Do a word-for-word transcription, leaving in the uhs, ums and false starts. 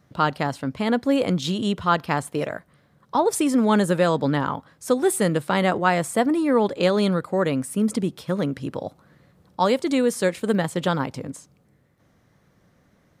podcast from Panoply and G E Podcast Theater. All of season one is available now, so listen to find out why a seventy-year-old alien recording seems to be killing people. All you have to do is search for The Message on iTunes.